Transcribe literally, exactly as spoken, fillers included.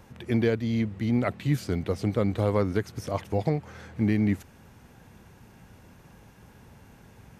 in der die Bienen aktiv sind. Das sind dann teilweise sechs bis acht Wochen, in denen die